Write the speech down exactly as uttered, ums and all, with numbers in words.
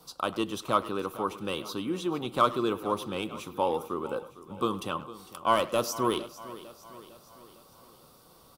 I did just calculate a forced mate. So usually when you calculate a forced mate, you should follow through with it. Boomtown. All right, that's three.